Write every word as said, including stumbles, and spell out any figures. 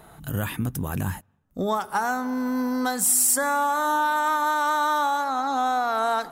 रहमत वाला है।